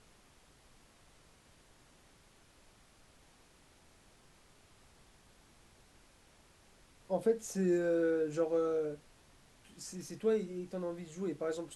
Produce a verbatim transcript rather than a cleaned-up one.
En fait, c'est euh, genre. euh, c'est c'est toi et et t'en as envie de jouer. Par exemple,